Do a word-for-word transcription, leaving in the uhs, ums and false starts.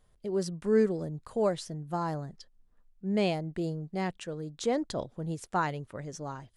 It was brutal and coarse and violent. Man being naturally gentle when he's fighting for his life.